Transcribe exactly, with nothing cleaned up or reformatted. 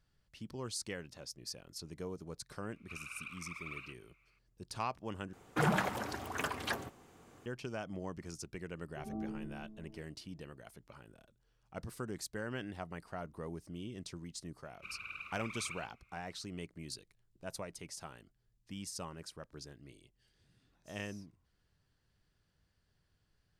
People are scared to test new sounds, so they go with what's current because it's the easy thing to do. The top one hundred adhere to that more because it's a bigger demographic behind that and a guaranteed demographic behind that. I prefer to experiment and have my crowd grow with me and to reach new crowds. I don't just rap, I actually make music. That's why it takes time. These Sonics represent me. And